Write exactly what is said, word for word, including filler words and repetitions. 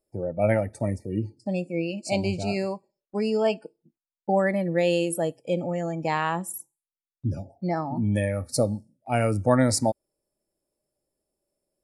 Right, but I think like twenty-three. twenty-three. And did like you, were you like born and raised like in oil and gas? No. No. No. So I was born in a small